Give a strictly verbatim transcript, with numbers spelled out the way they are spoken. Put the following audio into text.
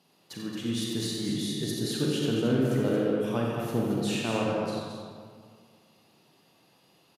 to reduce this use is to switch to low flow, high performance shower heads.